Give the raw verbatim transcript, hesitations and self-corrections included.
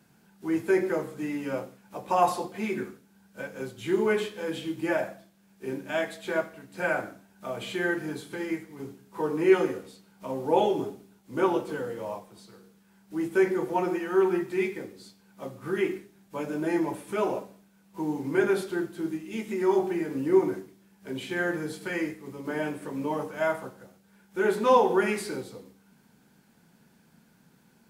We think of the uh, Apostle Peter, as Jewish as you get, in Acts chapter ten, uh, shared his faith with Cornelius, a Roman military officer. We think of one of the early deacons, a Greek by the name of Philip, who ministered to the Ethiopian eunuch and shared his faith with a man from North Africa. There's no racism.